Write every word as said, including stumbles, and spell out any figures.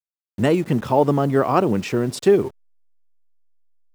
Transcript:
Now you can call them on your auto insurance too.